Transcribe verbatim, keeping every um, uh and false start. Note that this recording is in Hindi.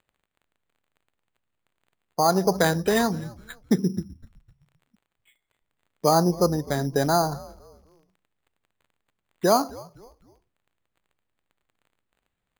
पानी को पहनते हैं हम। पानी को नहीं पहनते ना। क्या?